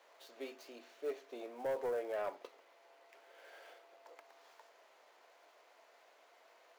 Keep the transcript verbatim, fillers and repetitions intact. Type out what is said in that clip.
V T fifty modelling amp.